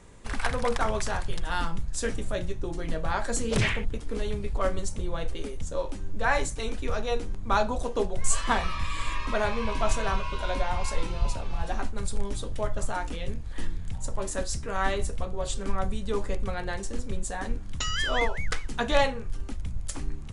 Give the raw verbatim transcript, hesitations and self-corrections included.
ano bang tawag sa akin? Um, certified YouTuber na ba? Kasi na-complete ko na yung requirements ni Y T A. So, guys, thank you again. Bago ko to buksan, maraming magpasalamat po talaga ako sa inyo, sa mga lahat ng sumusuporta sa akin, sa pag-subscribe, sa pag-watch ng mga video, kahit mga nonsense minsan. So, again,